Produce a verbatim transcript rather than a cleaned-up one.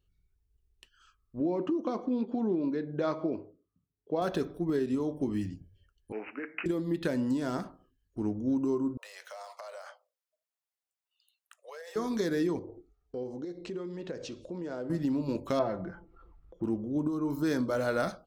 Bw'otuuka ku nkulungo eddako kwata ekkubo eryokubiri ovuge kilomita nnya ku luguudo oludda e Kampala. Weeyongereyo ovuge kilomita kikumi abiri mu mukaaga ku luguudo oluva e Mbarara